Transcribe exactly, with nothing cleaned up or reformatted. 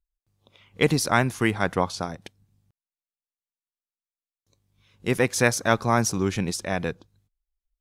It is iron-free hydroxide. If excess alkaline solution is added,